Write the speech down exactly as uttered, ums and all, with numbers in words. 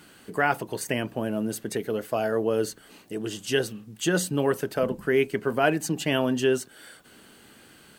graphical standpoint on this particular fire was it was just just north of Tuttle Creek. It provided some challenges.